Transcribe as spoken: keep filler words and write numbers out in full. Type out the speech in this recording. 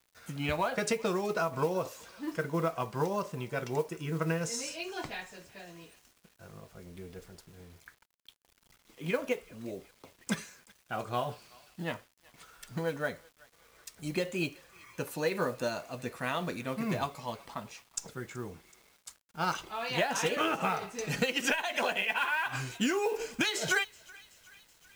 You know what? Gotta take the road to Arbroath. Gotta go to Arbroath and you gotta go up to Inverness. And the English accent's kind of neat. I don't know if I can do a difference between... You don't get... Whoa. Alcohol? Yeah. I'm gonna drink. You get the the flavor of the of the Crown, but you don't get mm. the alcoholic punch. That's very true. Ah. Oh yeah. Yes. I it, exactly. You. This drink.